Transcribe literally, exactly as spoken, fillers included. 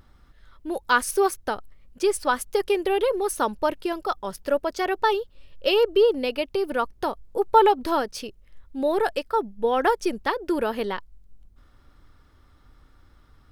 ମୁଁ ଆଶ୍ୱସ୍ତ ଯେ ସ୍ୱାସ୍ଥ୍ୟ କେନ୍ଦ୍ରରେ ମୋ ସମ୍ପର୍କୀୟଙ୍କ ଅସ୍ତ୍ରୋପଚାର ପାଇଁ ଏ ବି ନେଗେଟିଭ୍ ରକ୍ତ ଉପଲବ୍ଧ ଅଛି। ମୋର ଏକ ବଡ଼ ଚିନ୍ତା ଦୂର ହେଲା।